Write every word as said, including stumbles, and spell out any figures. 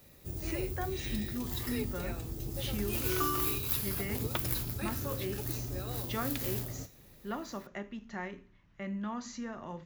Symptoms include fever, chills, headache, muscle aches, joint aches, loss of appetite, and nausea or